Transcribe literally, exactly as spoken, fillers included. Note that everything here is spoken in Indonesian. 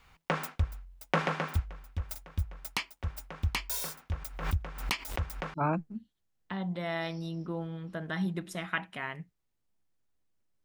Kan? Ada nyinggung tentang hidup sehat kan?